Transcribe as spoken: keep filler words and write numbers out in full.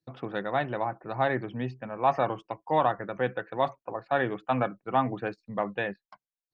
otsusega välja vahetada haridusministrina Lazarus Tokora, keda peetakse vastutavaks haridusstandardite languse eest Zimbabwe's.